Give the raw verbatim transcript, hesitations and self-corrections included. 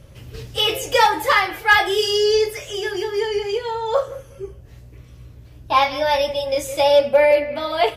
It's go time, froggies! Yo, yo, yo, yo, yo! Have you anything to say, bird boy?